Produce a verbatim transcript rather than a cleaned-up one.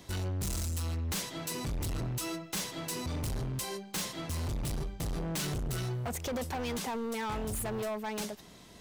Od kiedy pamiętam, miałam zamiłowanie do